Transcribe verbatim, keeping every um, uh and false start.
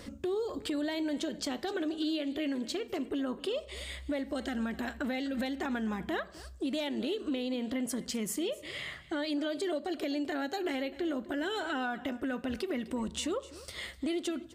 To queue line నుంచి వచ్చాక మనం ఈ ఎంట్రీ నుంచి టెంపుల్లోకి వెళ్ళిపోతాం అనమాట వెల్ వెళ్తామన్నమాట ఇదే అండి మెయిన్ ఎంట్రన్స్ వచ్చేసి. ఇందులోంచి లోపలికి వెళ్ళిన తర్వాత డైరెక్ట్ లోపల టెంపుల్ లోపలికి వెళ్ళిపోవచ్చు. దీని చుట్టూ